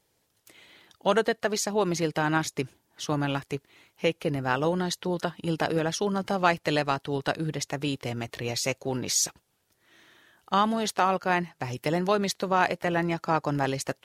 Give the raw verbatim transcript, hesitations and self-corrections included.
Odotettavissa huomisiltaan asti Suomenlahti heikkenevää lounaistuulta, iltayöllä suunnaltaan vaihtelevaa tuulta yhdestä viiteen metriä sekunnissa. Aamuista alkaen vähitellen voimistuvaa etelän ja kaakon välistä